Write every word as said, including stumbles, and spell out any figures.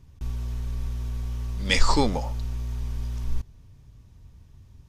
Mejumo.